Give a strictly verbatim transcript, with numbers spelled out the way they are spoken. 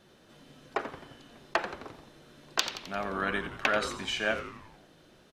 Now we're ready to press the shaft